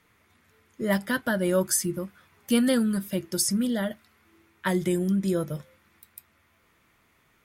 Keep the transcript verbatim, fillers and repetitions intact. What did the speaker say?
La capa de óxido tiene un efecto similar al de un diodo.